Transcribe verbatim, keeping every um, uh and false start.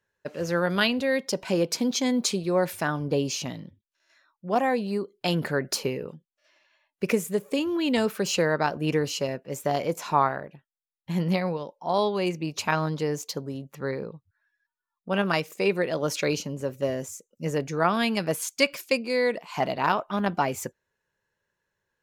As a reminder to pay attention to your foundation. What are you anchored to? Because the thing we know for sure about leadership is that it's hard, and there will always be challenges to lead through. One of my favorite illustrations of this is a drawing of a stick figure headed out on a bicycle.